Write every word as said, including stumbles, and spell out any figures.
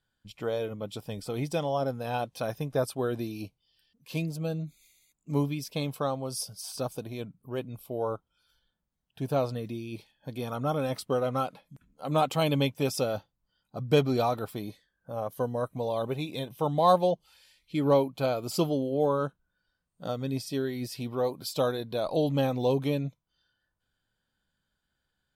Dredd and a bunch of things. So he's done a lot in that. I think that's where the Kingsman movies came from, was stuff that he had written for two thousand A D. Again, I'm not an expert. I'm not, I'm not trying to make this a, a bibliography uh, for Mark Millar, but he, for Marvel, he wrote uh, the Civil War uh, miniseries. He wrote, started uh, Old Man Logan.